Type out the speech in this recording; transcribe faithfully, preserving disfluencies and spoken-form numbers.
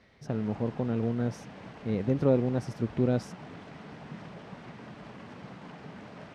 a lo mejor con algunas, eh, dentro de algunas estructuras